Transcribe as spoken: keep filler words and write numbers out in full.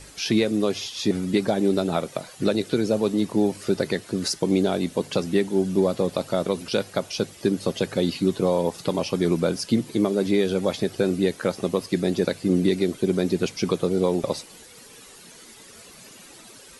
przyjemność w bieganiu na nartach. Dla niektórych zawodników, tak jak wspominali podczas biegu, była to taka rozgrzewka przed tym, co czeka ich jutro w Tomaszowie Lubelskim i mam nadzieję, że właśnie ten bieg krasnobrodzki będzie takim biegiem, który będzie też przygotowywał osób.